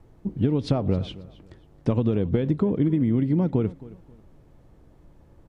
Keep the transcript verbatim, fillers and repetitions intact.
Γιώργο Τσάμπρας. Το αρχοντορεμπέτικο είναι δημιούργημα κορυφ...